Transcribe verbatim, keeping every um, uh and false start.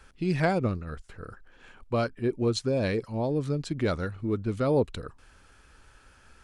He had unearthed her, but it was they, all of them together, who had developed her.